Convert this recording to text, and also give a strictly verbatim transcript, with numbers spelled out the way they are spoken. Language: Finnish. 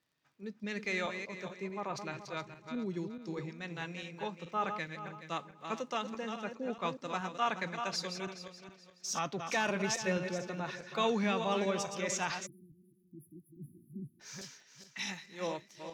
Nyt melkein jo otettiin varaslähtöä kuujuttuihin, mennään niin kohta tarkemmin, mutta katsotaan miten tätä kuukautta vähän tarkemmin. Tässä on nyt saatu kärvisteltyä tämä kauhea valoisa kesä. Joo.